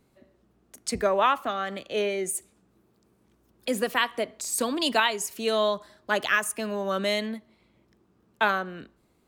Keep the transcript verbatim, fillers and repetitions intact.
to go off on is is the fact that so many guys feel like asking a woman um,